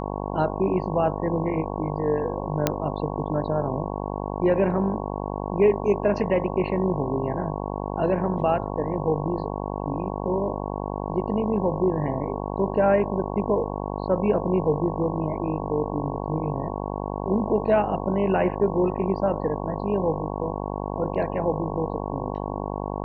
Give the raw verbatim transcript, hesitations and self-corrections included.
आपकी इस बात से मुझे एक चीज़ मैं आपसे पूछना चाह रहा हूँ कि अगर हम ये एक तरह से डेडिकेशन ही हो गई है ना। अगर हम बात करें हॉबीज़ की तो जितनी भी हॉबीज़ हैं तो क्या एक व्यक्ति को सभी अपनी हॉबीज़ जो भी हैं एक दो तीन जितनी भी हैं उनको क्या अपने लाइफ के गोल के हिसाब से रखना चाहिए हॉबीज़ को, और क्या क्या हॉबीज़ हो सकती हैं?